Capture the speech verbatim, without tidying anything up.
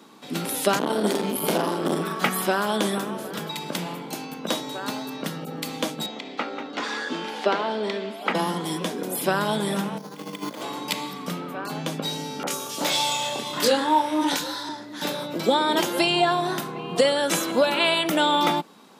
I'm falling, falling, falling. I'm falling, falling, falling. Don't wanna feel this way, no.